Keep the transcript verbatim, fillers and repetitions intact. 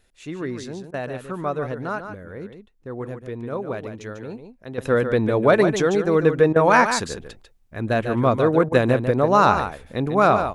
She reasoned that if her mother had not married, there would have been no wedding journey, and if there had been no wedding journey, there would have been no accident, and that her mother would then have been alive and well.